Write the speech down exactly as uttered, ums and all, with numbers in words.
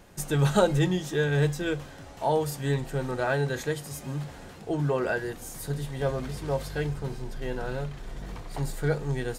waren, den ich äh, hätte auswählen können oder einer der schlechtesten. Oh lol, Alter, jetzt sollte ich mich aber ein bisschen mehr aufs Rennen konzentrieren, Alter. Sonst verkacken wir das